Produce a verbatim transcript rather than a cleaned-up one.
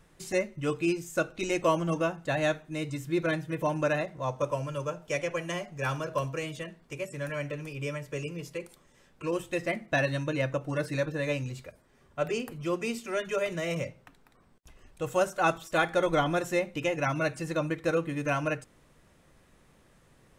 है जो कि सबके लिए कॉमन होगा, चाहे आपने जिस भी ब्रांच में फॉर्म भरा है वो आपका कॉमन होगा। क्या क्या पढ़ना है? ग्रामर, कॉम्प्रहेंशन, ठीक है, synonym antonym, idiom and spelling mistake, cloze test and parajumble, ये आपका पूरा सिलेबस रहेगा इंग्लिश का। अभी जो भी स्टूडेंट जो है नए हैं तो फर्स्ट आप स्टार्ट करो ग्रामर से, ठीक है, ग्रामर अच्छे से कंप्लीट करो क्योंकि ग्रामर